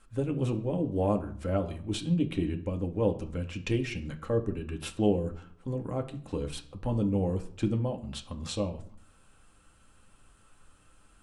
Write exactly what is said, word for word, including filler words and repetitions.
That it was a well-watered valley was indicated by the wealth of vegetation that carpeted its floor from the rocky cliffs upon the north to the mountains on the south.